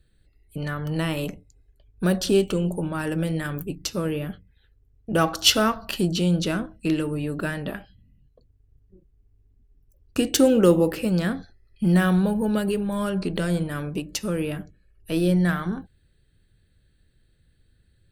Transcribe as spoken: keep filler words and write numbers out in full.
i nam Nile ma tye tung kumalo me nam Victoria dok cok ki Jinja i lobo Uganda. Ki tung lobo Kenya, nam mogo ma gimol gidonyo i nam Victoria aye nam